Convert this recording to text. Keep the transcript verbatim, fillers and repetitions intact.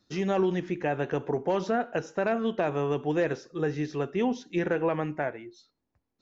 La Tribuna Regional Unificada que proposa estarà dotada de poders legislatius i reglamentaris.